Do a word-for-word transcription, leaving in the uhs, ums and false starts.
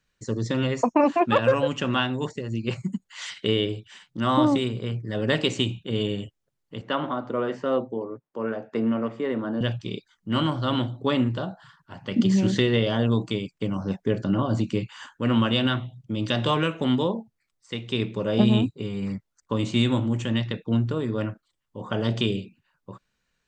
solución es, me agarró mucho más angustia, así que eh, no, sí, eh, la verdad que sí, eh, estamos atravesados por, por la tecnología de maneras que no nos damos cuenta hasta que Ujú. sucede algo que, que nos despierta, ¿no? Así que, bueno, Mariana, me encantó hablar con vos, sé que por ahí Ujú. eh, coincidimos mucho en este punto y bueno, ojalá que